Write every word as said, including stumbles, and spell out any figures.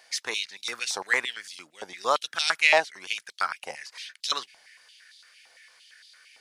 page and give us a rating review, whether you love the podcast or you hate the podcast. Tell us